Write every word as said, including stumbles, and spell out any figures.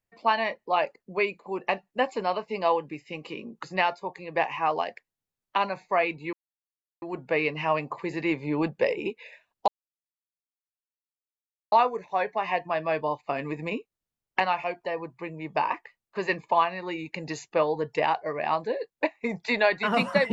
planet, like we could, and that's another thing I would be thinking, because now talking about how like unafraid you would be and how inquisitive you would be, I would hope I had my mobile phone with me, and I hope they would bring me back, because then finally you can dispel the doubt around it. Do you know, do you oh, think they